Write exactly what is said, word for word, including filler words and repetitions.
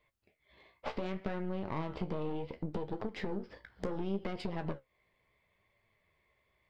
Stand firmly on today's biblical truth. Believe that you have a